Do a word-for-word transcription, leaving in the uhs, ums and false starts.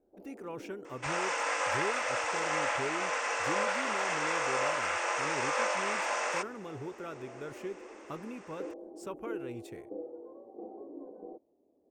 ઋતિક રોશન અભિનીત જોયા અખ્તરની ફિલ્મ જિંદગી ના મળે દોબારા અને ઋતિકની કરણ મલ્હોત્રા દિગ્દર્શિત અગ્નિપથ સફળ રહી છે.